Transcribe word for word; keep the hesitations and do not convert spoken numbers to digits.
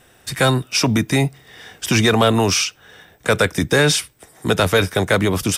Φυσικά σουμπιτοί στους Γερμανούς κατακτητές. Μεταφέρθηκαν κάποιοι από αυτούς